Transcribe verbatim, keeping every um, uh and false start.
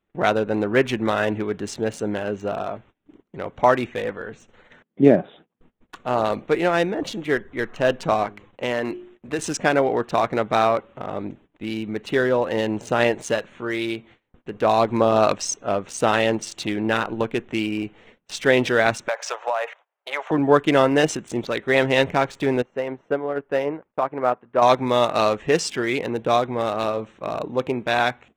rather than the rigid mind who would dismiss them as, uh, you know, party favors. Yes. Um, but, you know, I mentioned your, your TED Talk, and this is kind of what we're talking about, um, the material in Science Set Free, the dogma of, of science to not look at the stranger aspects of life. You've been working on this. It seems like Graham Hancock's doing the same similar thing, talking about the dogma of history and the dogma of uh, looking back